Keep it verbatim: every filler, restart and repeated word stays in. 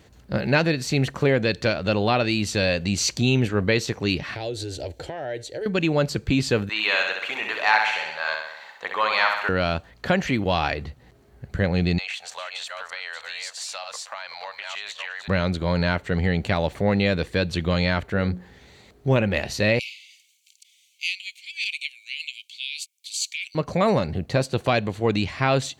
Uh, now that it seems clear that uh, that a lot of these uh, these schemes were basically houses of cards, everybody wants a piece of the uh, the punitive action. Uh, they're going after uh, Countrywide, apparently the nation's largest purveyor of these subprime mortgages. Jerry Brown's going after him here in California. The feds are going after him. What a mess, eh? And we probably ought to give a round of applause to Scott McClellan, who testified before the House